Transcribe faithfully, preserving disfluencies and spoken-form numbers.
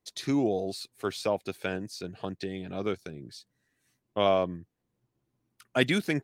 tools for self-defense and hunting and other things. Um, I do think